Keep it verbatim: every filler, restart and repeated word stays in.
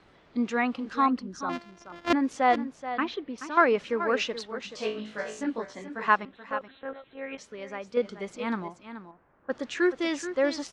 and drank and calmed himself, and then said, I should be sorry if your worships were to take me for a simpleton for having so seriously as I did to this animal. But the truth is, there's a